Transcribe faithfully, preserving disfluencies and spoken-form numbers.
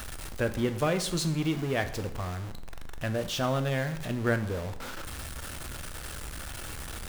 that the advice was immediately acted upon, and that Chaloner and Grenville